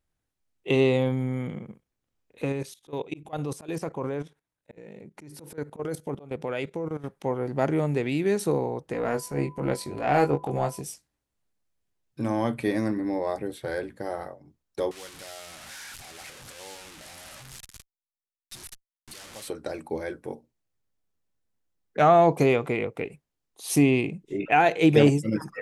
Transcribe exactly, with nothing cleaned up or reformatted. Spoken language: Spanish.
Em, esto, y cuando sales a correr, eh, Christopher, ¿corres por donde, por ahí, por, por el barrio donde vives o te vas ahí por la ciudad o cómo haces? No, aquí en el mismo barrio, cerca, dos vueltas a la redonda, para soltar el cuerpo. Ah, ok, ok, ok. Sí. Y Ah, y me qué dijiste, bueno.